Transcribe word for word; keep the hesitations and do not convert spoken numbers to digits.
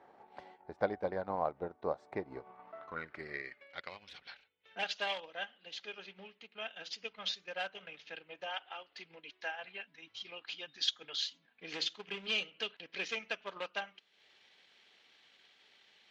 Está el italiano Alberto Ascherio, con el que acabamos de hablar. Hasta ahora, la esclerosis múltiple ha sido considerada una enfermedad autoinmunitaria de etiología desconocida. El descubrimiento representa, por lo tanto,